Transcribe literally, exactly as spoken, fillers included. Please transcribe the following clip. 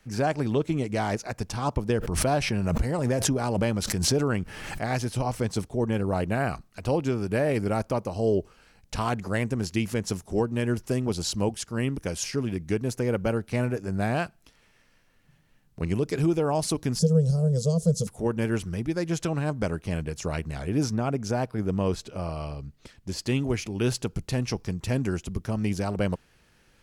exactly looking at guys at the top of their profession, and apparently that's who Alabama's considering as its offensive coordinator right now. I told you the other day that I thought the whole Todd Grantham as defensive coordinator thing was a smokescreen because surely to goodness they had a better candidate than that. When you look at who they're also considering hiring as offensive coordinators, maybe they just don't have better candidates right now. It is not exactly the most uh, distinguished list of potential contenders to become these Alabama.